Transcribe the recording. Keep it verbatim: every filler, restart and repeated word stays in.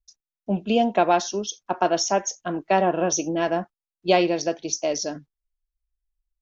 Omplien cabassos apedaçats amb cara resignada i aires de tristesa.